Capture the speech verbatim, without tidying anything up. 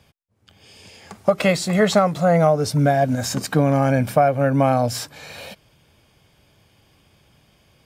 Okay, so here's how I'm playing all this madness that's going on in five hundred miles.